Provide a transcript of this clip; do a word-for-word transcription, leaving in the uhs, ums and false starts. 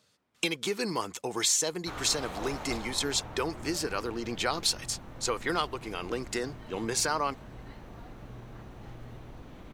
In a given month, over seventy percent of LinkedIn users don't visit other leading job sites. So if you're not looking on LinkedIn, you'll miss out on